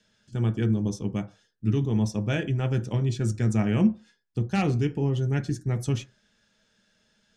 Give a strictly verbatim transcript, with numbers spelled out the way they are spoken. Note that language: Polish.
temat jedną osobę, drugą osobę i nawet oni się zgadzają, to każdy położy nacisk na coś